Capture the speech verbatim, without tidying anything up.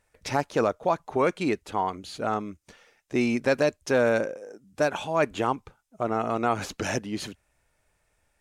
spectacular, quite quirky at times. Um, the that that uh, that high jump, I know, I know it's bad use of